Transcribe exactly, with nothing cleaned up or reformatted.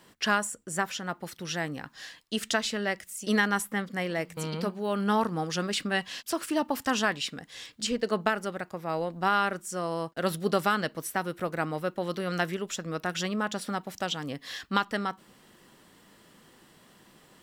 czas zawsze na powtórzenia. I w czasie lekcji, i na następnej lekcji. Mm. I to było normą, że myśmy co chwila powtarzaliśmy. Dzisiaj tego bardzo brakowało. Bardzo rozbudowane podstawy programowe powodują na wielu przedmiotach, że nie ma czasu na powtarzanie. Matematyka